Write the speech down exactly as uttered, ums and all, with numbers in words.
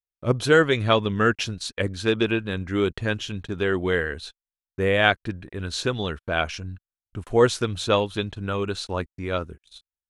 Observing how the merchants exhibited and drew attention to their wares, they acted in a similar fashion to force themselves into notice like the others.